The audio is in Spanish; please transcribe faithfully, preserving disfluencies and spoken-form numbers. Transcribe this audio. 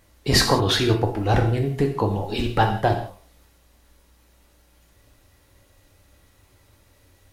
Es conocido popularmente como El Pantano.